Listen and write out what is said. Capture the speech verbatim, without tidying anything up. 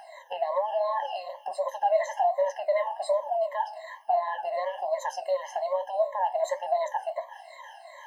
y la moda y por supuesto también las instalaciones que tenemos que son únicas para el Pirineo Portugués, así que les animo a todos para que no se pierdan esta cita.